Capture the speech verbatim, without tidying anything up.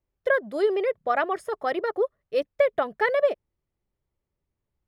ମାତ୍ର ଦୁଇ ମିନିଟ୍ ପରାମର୍ଶ କରିବାକୁ ଏତେ ଟଙ୍କା ନେବେ?